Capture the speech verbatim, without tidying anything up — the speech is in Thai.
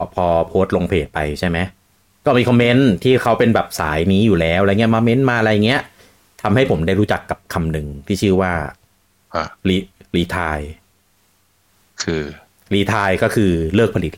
พอโพสต์ลงเพจไปใช่ไหมก็มีคอมเมนต์ที่เขาเป็นแบบสายนี้อยู่แล้วอะไรเงี้ยมาเม้นมาอะไรเงี้ยทำให้ผมได้รู้จักกับคำหนึ่งที่ชื่อว่ารีรีไทร์คือรีไทร์ก็คือเลิกผลิต